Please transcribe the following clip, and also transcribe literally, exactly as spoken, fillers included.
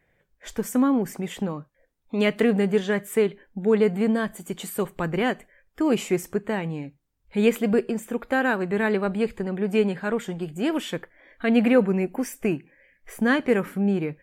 что самому смешно. Неотрывно держать цель более двенадцати часов подряд – то еще испытание. Если бы инструктора выбирали в объекты наблюдения хорошеньких девушек, а не гребаные кусты, снайперов в мире